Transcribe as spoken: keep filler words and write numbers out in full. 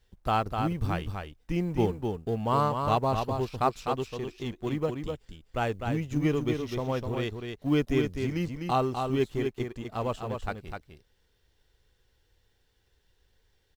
তার দুই ভাই, তিন বোন ও মা বাবা সহ সাত সদস্যের এই পরিবারটি প্রায় দুই যুগেরও বেশি সময় ধরে কুয়েতের জিলিব আল সুয়েখের একটি আবাসনে থাকে।